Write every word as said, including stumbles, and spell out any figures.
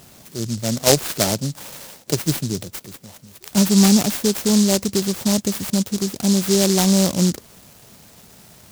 irgendwann aufschlagen. Das wissen wir letztlich noch nicht. Also meine Assoziation leitete sofort, dass es natürlich eine sehr lange und